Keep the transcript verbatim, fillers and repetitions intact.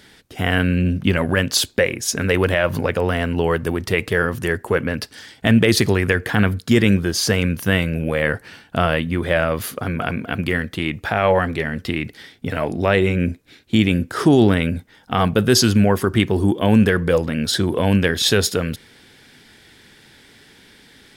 can, you know, rent space, and they would have like a landlord that would take care of their equipment. And basically they're kind of getting the same thing where uh, you have, I'm, I'm, I'm guaranteed power, I'm guaranteed, you know, lighting, heating, cooling. Um, but this is more for people who own their buildings, who own their systems.